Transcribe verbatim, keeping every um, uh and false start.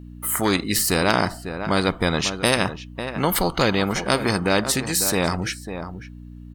foi e será, mas apenas é, não faltaremos à verdade se dissermos